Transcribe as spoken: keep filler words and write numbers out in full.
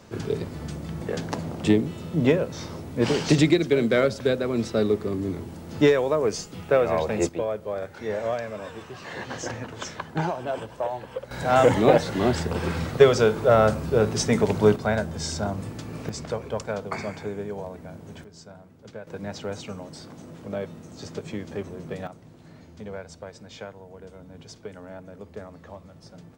Yeah. Jim? Yes, it is. Did you get a bit embarrassed about that one and say, look, I'm, you know... Yeah, well, that was that was actually inspired by a... Yeah, I am an old hippie. Sandals. Oh, another thong. Um, nice, nice. There was a uh, uh, this thing called The Blue Planet, this um, this doc doco that was on T V a while ago, which was um, about the NASA astronauts, when they just a few people who've been up into outer space in the shuttle or whatever, and they've just been around, they look down on the continents and